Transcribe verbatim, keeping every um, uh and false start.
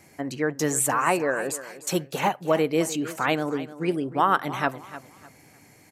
and your desires to get what it is you finally really want and have